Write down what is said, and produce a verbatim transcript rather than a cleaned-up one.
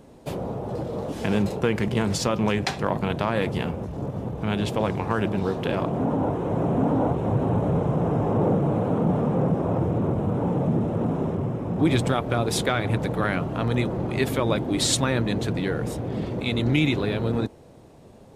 and then think again, suddenly they're all going to die again. And I just felt like my heart had been ripped out. We just dropped out of the sky and hit the ground. I mean, it, it felt like we slammed into the earth. And immediately, I mean, when